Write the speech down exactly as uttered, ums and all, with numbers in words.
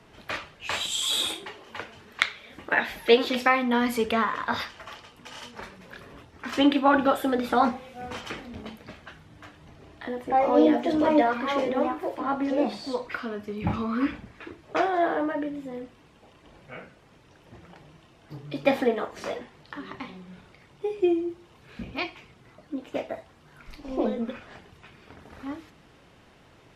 Well, I think she's a very noisy girl. I think you've already got some of this on. And I think, I oh yeah, I've just got a darker shade on. Fabulous. What colour did you want? Oh no, it might be the same. It's definitely not the same. Okay. Yeah. I need to get that. Yeah.